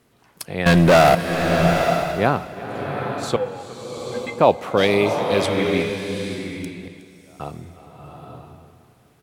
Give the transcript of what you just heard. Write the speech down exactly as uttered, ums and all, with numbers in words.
And uh, yeah, so I think I'll pray as we begin. Um,